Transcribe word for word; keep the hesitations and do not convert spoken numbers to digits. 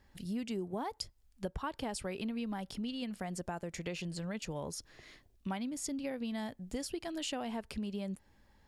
You Do What? The podcast where I interview my comedian friends about their traditions and rituals. My name is Cindy Arvina. This week on the show, I have comedian